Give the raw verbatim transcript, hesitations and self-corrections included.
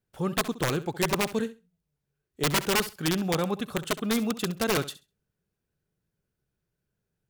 ଫୋନ୍‌ଟାକୁ ତଳେ ପକେଇଦେବା ପରେ ଏବେ ତା'ର ସ୍କ୍ରିନ୍ ମରାମତି ଖର୍ଚ୍ଚକୁ ନେଇ ମୁଁ ଚିନ୍ତାରେ ଅଛି।